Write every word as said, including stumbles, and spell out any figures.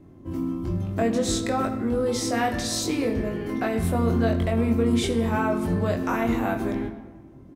I just got really sad to see him, and I felt that everybody should have what I have. And